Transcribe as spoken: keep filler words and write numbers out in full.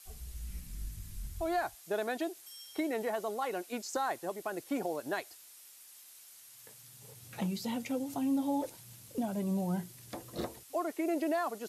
Oh yeah, did I mention? Key Ninja has a light on each side to help you find the keyhole at night. I used to have trouble finding the hole. Not anymore. Order Key Ninja now for just